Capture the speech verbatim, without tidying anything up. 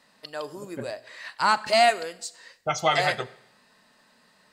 know who we were. Our parents... That's why we um, had the...